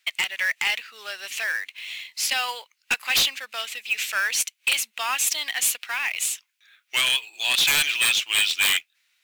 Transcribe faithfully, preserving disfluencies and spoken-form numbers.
and editor Ed Hula the third. So, a question for both of you first. Is Boston a surprise? Well, Los Angeles was the